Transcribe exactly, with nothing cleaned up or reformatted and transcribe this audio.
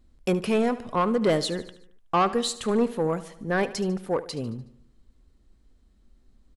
In Camp on the Desert, August twenty-fourth, nineteen fourteen.